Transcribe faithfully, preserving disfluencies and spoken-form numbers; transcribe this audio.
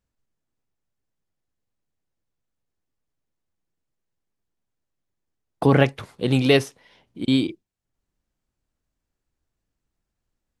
Correcto, el inglés. Y